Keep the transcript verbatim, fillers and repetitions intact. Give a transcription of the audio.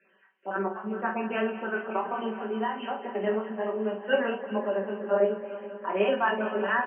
Bueno, mucha gente ha visto los corazones solidarios que tenemos en algunos pueblos, como por ejemplo es Areilva, Topelar,